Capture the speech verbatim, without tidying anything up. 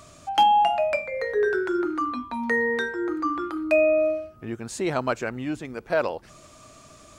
And you can see how much I'm using the pedal.